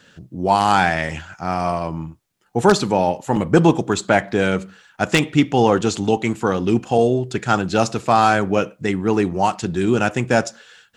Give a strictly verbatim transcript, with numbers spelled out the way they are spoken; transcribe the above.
Why? Um, well, first of all, from a biblical perspective, I think people are just looking for a loophole to kind of justify what they really want to do. And I think that's